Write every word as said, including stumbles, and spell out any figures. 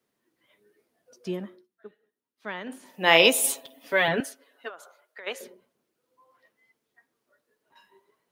Deanna. Friends. Nice. Friends. Who else? Grace.